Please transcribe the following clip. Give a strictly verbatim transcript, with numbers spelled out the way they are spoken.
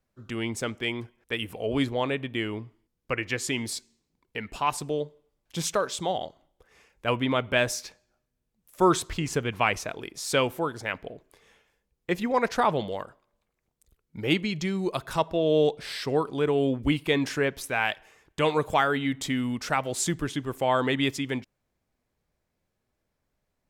doing something that you've always wanted to do, but it just seems impossible, just start small. That would be my best first piece of advice, at least. So for example, if you want to travel more, maybe do a couple short little weekend trips that don't require you to travel super, super far. Maybe it's even